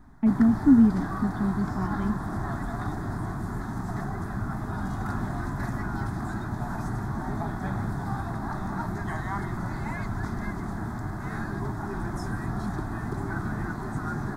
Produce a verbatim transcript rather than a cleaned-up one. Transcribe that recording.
I don't believe it, said Josie flatly.